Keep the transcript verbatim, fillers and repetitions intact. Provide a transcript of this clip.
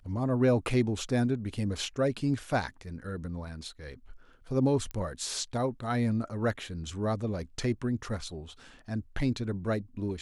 The monorail cable standard became a striking fact in urban landscape. For the most part, stout iron erections rather like tapering trestles and painted a bright bluish